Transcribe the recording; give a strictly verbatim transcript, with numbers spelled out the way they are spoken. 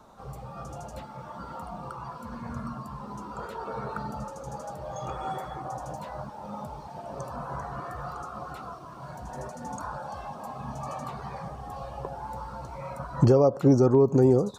जब आपकी ज़रूरत नहीं हो